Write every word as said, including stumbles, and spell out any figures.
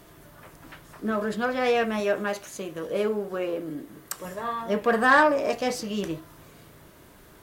Não, o Rocinol já é maior, mais crescido. É o, é, o pardal é que é a seguir.